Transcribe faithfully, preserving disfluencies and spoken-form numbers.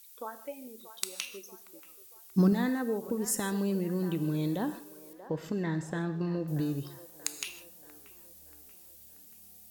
Twape energia pozitiva. Munaana bw'okubisaamu emirundi mwenda ofuna nsanvu mu bbiri.